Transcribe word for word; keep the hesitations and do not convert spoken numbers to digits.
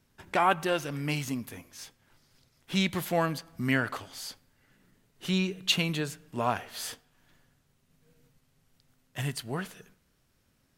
God does amazing things. He performs miracles. He changes lives. And it's worth it.